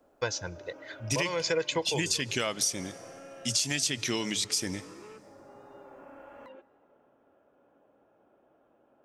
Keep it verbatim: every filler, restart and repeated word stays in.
Sen bile. Direkt bana mesela çok içine oluyor. Çekiyor abi seni. İçine çekiyor o müzik seni.